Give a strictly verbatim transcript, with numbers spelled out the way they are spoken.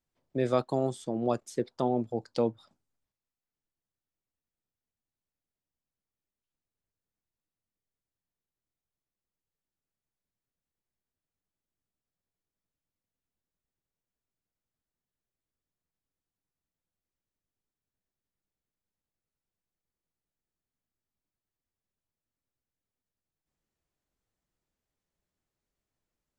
mes vacances au mois de septembre, octobre.